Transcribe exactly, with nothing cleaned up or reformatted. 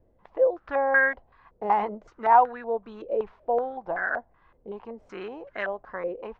filtered, and now we will be a folder. You can see it'll create a